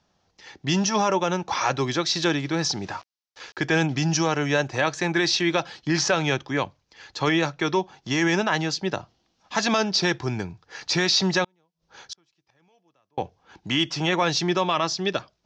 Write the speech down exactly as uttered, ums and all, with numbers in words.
민주화로 가는 과도기적 시절이기도 했습니다. 그때는 민주화를 위한 대학생들의 시위가 일상이었고요. 저희 학교도 예외는 아니었습니다. 하지만 제 본능, 제 심장은요, 솔직히 데모보다도 미팅에 관심이 더 많았습니다.